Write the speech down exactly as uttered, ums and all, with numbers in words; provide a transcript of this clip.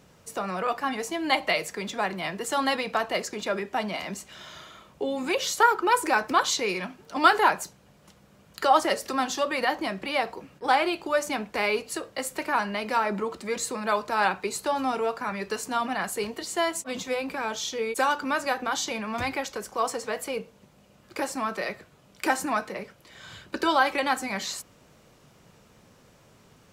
to no rokām, jo es viņam neteicu, ka viņš var ņemt. Es vēl nebiju pateicis, ka viņš jau bija paņēmis. Un viņš sāk mazgāt mašīnu. Un man tāds, klausies, tu man šobrīd atņem prieku. Lai arī, ko es viņam teicu, es tā kā negāju brukt virsū un raut ārā pistoli no rokām, jo tas nav manās interesēs. Viņš vienkārši sāka mazgāt mašīnu, un man vienkārši tāds, klausies, vecīt, kas notiek? Kas notiek? Pa to laiku Renāts vienkārši